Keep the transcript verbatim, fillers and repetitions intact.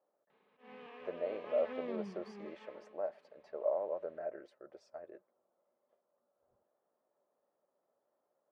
The name of the new association was left until all other matters were decided.